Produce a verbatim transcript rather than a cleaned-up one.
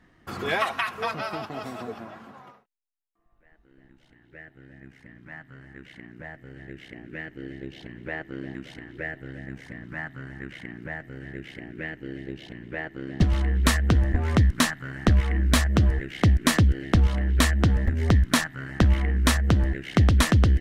Yeah. Revolution, revolution, revolution, revolution, revolution, revolution, revolution, revolution, revolution, revolution, revolution, revolution, revolution, revolution, revolution, revolution, revolution, revolution.